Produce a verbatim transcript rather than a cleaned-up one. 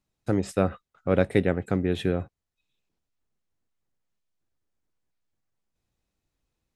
amistad, ahora que ya me cambié de ciudad.